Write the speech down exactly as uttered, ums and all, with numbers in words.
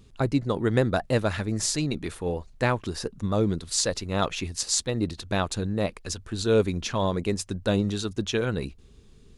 I did not remember ever having seen it before. Doubtless at the moment of setting out she had suspended it about her neck as a preserving charm against the dangers of the journey.